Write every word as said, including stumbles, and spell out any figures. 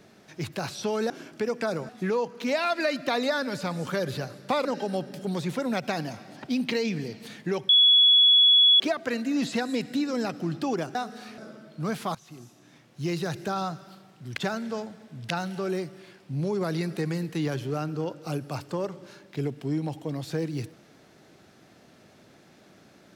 Está sola, pero claro, lo que habla italiano esa mujer ya, parlo como, como si fuera una tana, increíble. Lo que ha aprendido y se ha metido en la cultura no es fácil. Y ella está luchando, dándole muy valientemente y ayudando al pastor, que lo pudimos conocer y